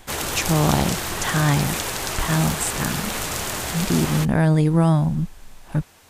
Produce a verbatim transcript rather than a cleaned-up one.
Troy, Tyre, Palestine, and even early Rome, or